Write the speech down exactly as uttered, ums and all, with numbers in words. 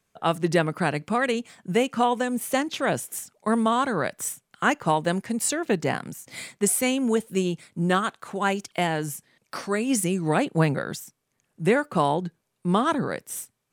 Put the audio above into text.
of the Democratic Party, they call them centrists or moderates. I call them conservadems. The same with the not quite as crazy right-wingers. They're called moderates.